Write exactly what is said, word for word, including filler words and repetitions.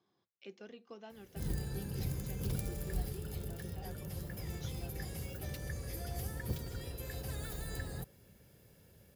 Etorriko da nortasunetik, hizkuntzatik, kulturatik eta horretarako komunikazioak.